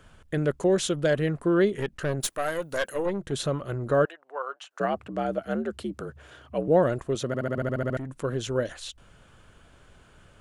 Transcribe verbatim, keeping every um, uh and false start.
In the course of that inquiry, it transpired that owing to some unguarded words dropped by the underkeeper, a warrant was issued for his arrest.